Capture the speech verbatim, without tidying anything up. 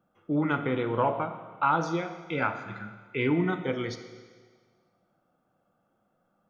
una per Europa, Asia e Africa e una per le